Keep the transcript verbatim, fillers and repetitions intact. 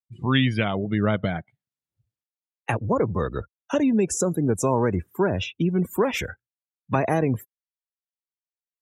freeze out. We'll be right back. At Whataburger, how do you make something that's already fresh even fresher? By adding